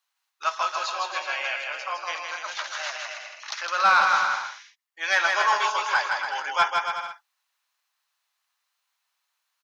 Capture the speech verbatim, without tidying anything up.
แล้วเขาจะชอบยังไงอ่ะเขาชอบไงมันก็ต้องแน่ใช่เวลายังไงเราก็ต้องมีคนถ่ายวิดีโอด้วยป่ะ